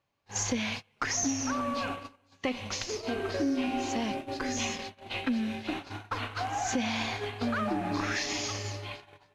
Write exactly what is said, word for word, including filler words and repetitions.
Sex, sex, sex, mm. sex.